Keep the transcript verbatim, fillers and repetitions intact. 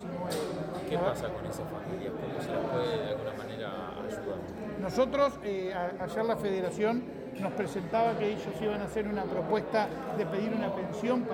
¿Qué pasa con esas familias? ¿Cómo se las puede de alguna manera ayudar? Nosotros, eh, ayer la Federación nos presentaba que ellos iban a hacer una propuesta de pedir una pensión